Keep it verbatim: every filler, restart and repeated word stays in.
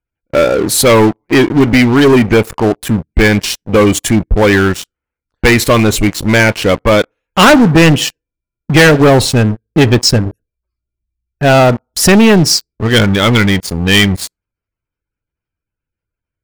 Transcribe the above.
Uh, so it would be really difficult to bench those two players based on this week's matchup. But I would bench Garrett Wilson if it's Simeon. Uh, Simeon's. We're gonna. I'm gonna need some names.